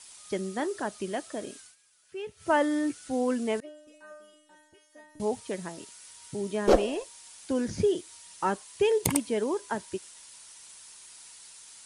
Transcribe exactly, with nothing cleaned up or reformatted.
चंदन का तिलक करें। फिर फल फूल नैवेद्य आदि अर्पित कर भोग चढ़ाएं। पूजा में तुलसी और तिल भी जरूर अर्पित